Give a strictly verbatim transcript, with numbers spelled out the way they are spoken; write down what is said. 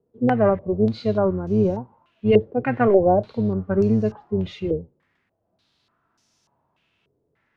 de la província d'Almeria i està catalogat com en perill d'extinció.